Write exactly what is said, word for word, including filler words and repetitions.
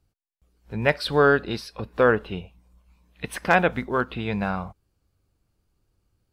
The next word is authority. It's kind of big word to you now.